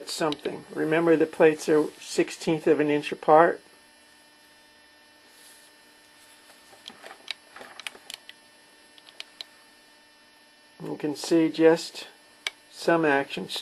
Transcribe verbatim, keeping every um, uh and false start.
something. Remember, the plates are sixteenth of an inch apart. You can see just some action